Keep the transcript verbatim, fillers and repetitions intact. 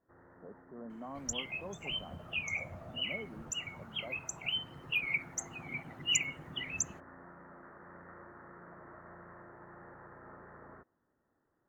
during non-work social time. Maybe that's best.